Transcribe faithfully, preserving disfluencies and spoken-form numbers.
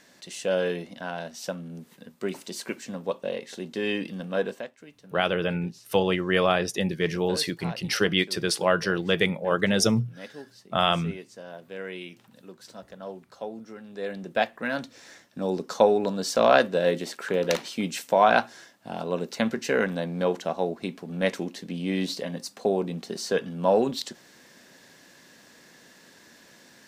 to show uh, some brief description of what they actually do in the motor factory. Rather than fully realized individuals who can contribute to this larger living organism. Metal. So you um, can see it's a very, it looks like an old cauldron there in the background, and all the coal on the side, they just create a huge fire, uh, a lot of temperature, and they melt a whole heap of metal to be used, and it's poured into certain molds. To